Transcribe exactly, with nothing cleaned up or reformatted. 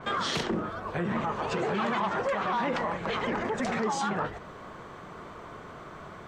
哎呀，这哎呀，哎，真开心啊！